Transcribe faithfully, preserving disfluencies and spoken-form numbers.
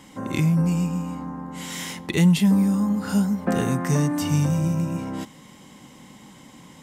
与你变成永恒的个体。